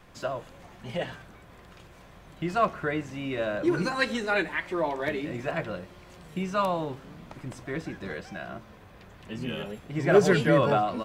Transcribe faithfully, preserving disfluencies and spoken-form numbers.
Self. Yeah. He's all crazy. Uh, yeah, it's not like he's not an actor already. Exactly. He's all conspiracy theorist now. Is he really? He's got a whole show about.